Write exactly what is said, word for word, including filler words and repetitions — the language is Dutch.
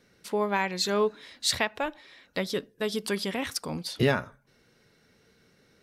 voorwaarden zo scheppen dat je, dat je tot je recht komt. Ja.